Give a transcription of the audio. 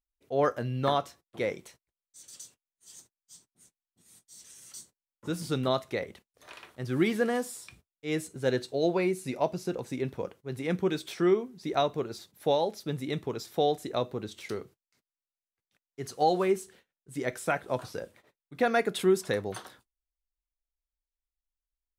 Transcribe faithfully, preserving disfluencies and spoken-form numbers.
or a NOT gate. This is a NOT gate. And the reason is, is that it's always the opposite of the input. When the input is true, the output is false. When the input is false, the output is true. It's always the exact opposite. We can make a truth table.